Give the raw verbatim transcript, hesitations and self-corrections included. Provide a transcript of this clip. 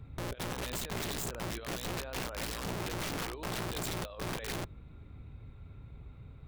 Pertenece administrativamente al raión de Budeos del estado Creil.